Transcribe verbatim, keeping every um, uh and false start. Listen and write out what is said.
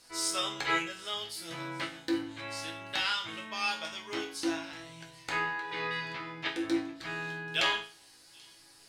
Sunburned and lonesome, sitting down in a bar by the roadside. Don't